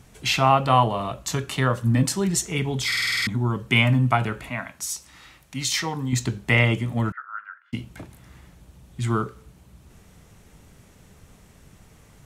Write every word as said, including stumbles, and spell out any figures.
Shah Dala took care of mentally disabled who were abandoned by their parents. These children used to beg in order to earn their keep. These were